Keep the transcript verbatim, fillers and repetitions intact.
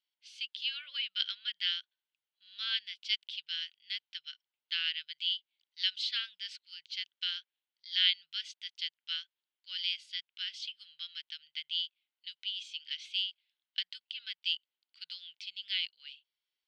Secure ꯑꯣꯏꯕ ꯑꯃꯗ ꯃꯥꯅ ꯆꯠꯈꯤꯕ ꯅꯠꯇꯕ ꯇꯥꯔꯕꯗꯤ ꯂꯝꯁꯥꯡꯗ ꯁ꯭ꯀꯨꯜ ꯆꯠꯄ, ꯂꯥꯏꯟ ꯕꯁꯇ ꯆꯠꯄ, ꯀꯣꯂꯦꯖ ꯆꯠꯄ ꯑꯁꯤꯒꯨꯝꯕ ꯃꯇꯝꯗꯗꯤ ꯅꯨꯄꯤꯁꯤꯡ ꯑꯁꯤ ꯑꯗꯨꯛꯀꯤ ꯃꯇꯤꯛ ꯈꯨꯗꯣꯡꯊꯤꯅꯤꯡꯉꯥꯏ ꯑꯣꯏ꯫